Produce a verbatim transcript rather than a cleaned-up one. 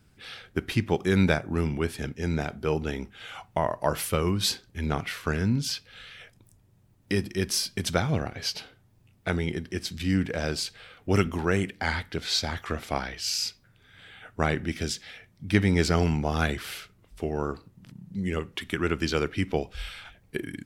The people in that room with him, in that building, are, are foes and not friends. It, it's it's valorized. I mean, it, it's viewed as what a great act of sacrifice, right? Because giving his own life for, you know, to get rid of these other people,